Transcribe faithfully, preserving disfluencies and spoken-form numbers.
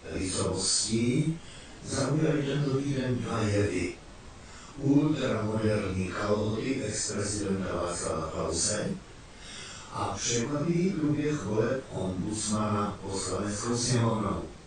Lisovostí zaujaly tento týden dva jevy. Ultramoderní kalhoty ex-prezidenta Václava Klause a překvapivý průběh voleb ombudsmana Poslaneckou sněmovnou.